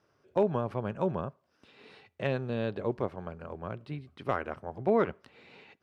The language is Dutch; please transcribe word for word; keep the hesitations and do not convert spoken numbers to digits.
oma van mijn oma en uh, de opa van mijn oma, die, die waren daar gewoon geboren.